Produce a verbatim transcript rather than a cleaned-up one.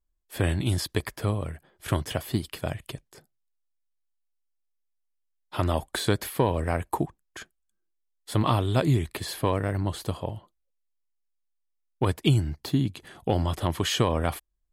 för en inspektör från Trafikverket. Han har också ett förarkort som alla yrkesförare måste ha och ett intyg om att han får köra